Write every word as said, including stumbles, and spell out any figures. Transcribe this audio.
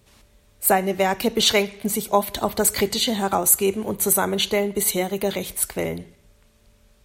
Seine Werke beschränkten sich oft auf das kritische Herausgeben und Zusammenstellen bisheriger Rechtsquellen.